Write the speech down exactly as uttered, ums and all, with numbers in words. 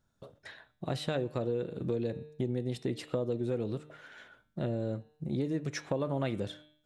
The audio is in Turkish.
Aşağı yukarı böyle yirmi yedi inçte iki K'da güzel olur. Ee, yedi buçuk falan ona gider.